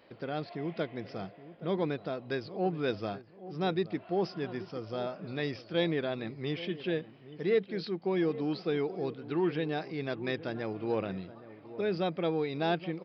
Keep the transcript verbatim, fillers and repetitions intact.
Veteranskih utakmica, nogometa bez obveza, zna biti posljedica za neistrenirane mišiće, rijetki su koji odustaju od druženja i nadmetanja u dvorani. To je zapravo i način